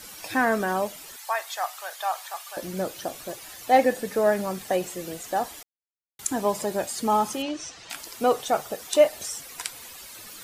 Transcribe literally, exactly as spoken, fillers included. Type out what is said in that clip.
caramel, white chocolate, dark chocolate, and milk chocolate. They're good for drawing on faces and stuff. I've also got Smarties, milk chocolate chips,